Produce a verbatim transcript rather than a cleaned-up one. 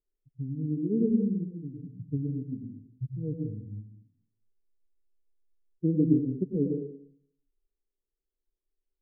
그런데 그 끝에